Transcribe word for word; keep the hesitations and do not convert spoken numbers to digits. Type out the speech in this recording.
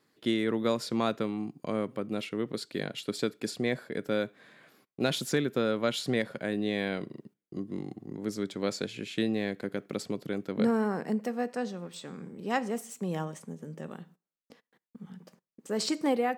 и ругался матом под наши выпуски, что все-таки смех — это... Наша цель — это ваш смех, а не вызвать у вас ощущение, как от просмотра эн тэ вэ. Ну, эн тэ вэ тоже, в общем... Я в детстве смеялась над эн тэ вэ. Вот. Защитная